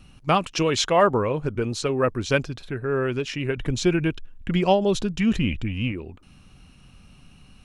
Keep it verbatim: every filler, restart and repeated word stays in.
Mountjoy Scarborough had been so represented to her that she had considered it to be almost a duty to yield.